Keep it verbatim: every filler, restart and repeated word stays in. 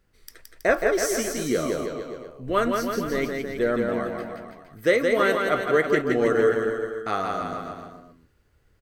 Every C E O wants to make their mark. They want a brick and mortar um,